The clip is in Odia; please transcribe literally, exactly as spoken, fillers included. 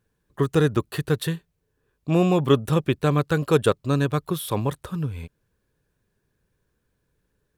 ପ୍ରକୃତରେ ଦୁଃଖିତ ଯେ ମୁଁ ମୋ ବୃଦ୍ଧ ପିତାମାତାଙ୍କ ଯତ୍ନ ନେବାକୁ ସମର୍ଥ ନୁହେଁ।